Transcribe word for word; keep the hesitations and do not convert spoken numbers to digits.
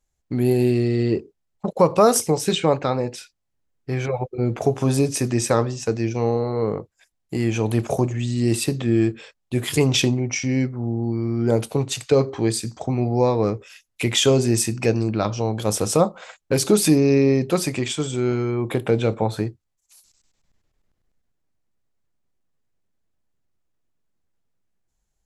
Mais pourquoi pas se lancer sur Internet et genre euh, proposer tu sais, des services à des gens euh, et genre des produits, essayer de, de créer une chaîne YouTube ou un compte TikTok pour essayer de promouvoir euh, quelque chose et essayer de gagner de l'argent grâce à ça. Est-ce que c'est toi, c'est quelque chose euh, auquel tu as déjà pensé?